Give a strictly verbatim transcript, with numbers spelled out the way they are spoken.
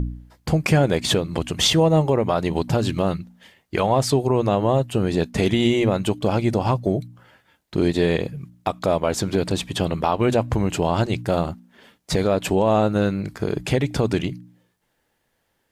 통쾌한 액션, 뭐 좀 시원한 거를 많이 못하지만 영화 속으로나마 좀 이제 대리 만족도 하기도 하고 또 이제 아까 말씀드렸다시피 저는 마블 작품을 좋아하니까 제가 좋아하는 그 캐릭터들이